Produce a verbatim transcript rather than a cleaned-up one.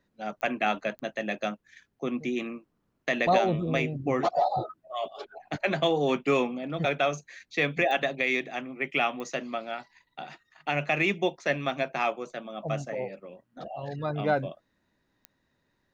na pandagat na talagang kundiin talagang may port uh, nauudong ano kag tapos syempre ada gayud ang reklamo san mga uh, ang karibok san mga tao sa mga pasahero. Oh my God.